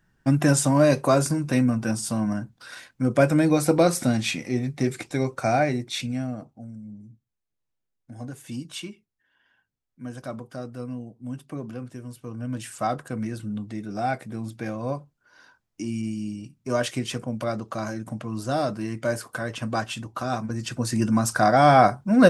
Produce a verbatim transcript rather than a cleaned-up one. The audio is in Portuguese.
Manutenção é, quase não tem manutenção, né? Meu pai também gosta bastante. Ele teve que trocar, ele tinha um, um Honda Fit, mas acabou que tava dando muito problema, teve uns problemas de fábrica mesmo no dele lá, que deu uns B O. E eu acho que ele tinha comprado o carro, ele comprou usado, e aí parece que o cara tinha batido o carro, mas ele tinha conseguido mascarar. Não